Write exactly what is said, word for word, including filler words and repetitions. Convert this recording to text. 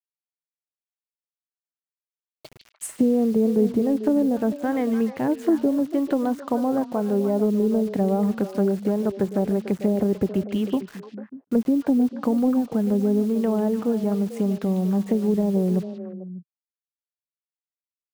Sí, entiendo y tienes toda la razón. En mi caso, yo me siento más cómoda cuando ya domino el trabajo que estoy haciendo, a pesar de que sea repetitivo. Me siento más cómoda cuando ya domino algo, ya me siento más segura de lo